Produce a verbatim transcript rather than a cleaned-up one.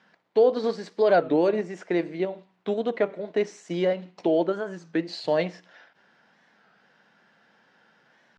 Todos os exploradores escreviam tudo o que acontecia em todas as expedições